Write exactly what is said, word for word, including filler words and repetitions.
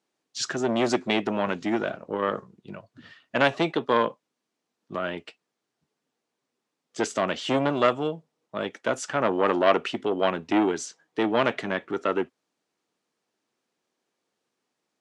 just because the music made them want to do that, or, you know. And I think about, like, just on a human level, like, that's kind of what a lot of people want to do, is they want to connect with other